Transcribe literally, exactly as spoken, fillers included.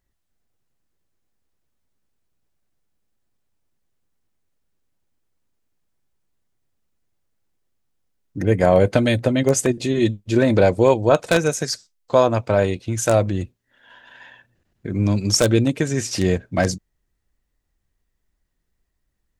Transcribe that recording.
Legal, eu também, também gostei de, de lembrar. Vou, vou atrás dessa escola na praia, quem sabe? Eu não, não sabia nem que existia, mas